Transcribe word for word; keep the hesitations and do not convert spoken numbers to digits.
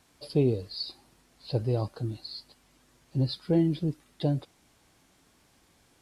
"What fears?" said the alchemist, in a strangely gentle voice.